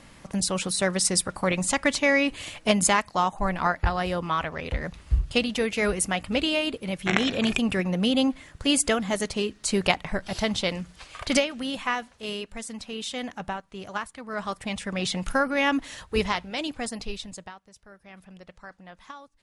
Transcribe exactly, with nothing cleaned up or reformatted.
and Social Services Recording Secretary, and Zach Lawhorn, our L I O Moderator. Katie Giorgio is my committee aide, and if you need anything during the meeting, please don't hesitate to get her attention. Today we have a presentation about the Alaska Rural Health Transformation Program. We've had many presentations about this program from the Department of Health.